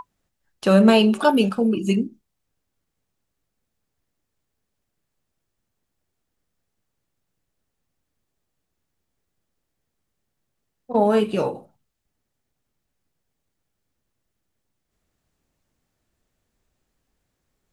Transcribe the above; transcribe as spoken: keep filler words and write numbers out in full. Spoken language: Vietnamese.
Trời ơi, may quá mình không bị dính. Ôi kiểu